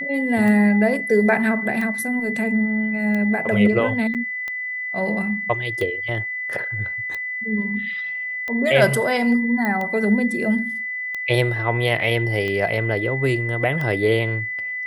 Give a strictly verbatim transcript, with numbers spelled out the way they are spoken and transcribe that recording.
Nên là đấy, từ bạn học đại học xong rồi thành à, bạn Đồng đồng nghiệp nghiệp luôn luôn. này. Ồ. Không hay chịu nha. Ừ. Không biết ở Em chỗ em như thế nào, có giống bên chị không? em không nha, em thì ờ, em là giáo viên ờ, bán thời gian.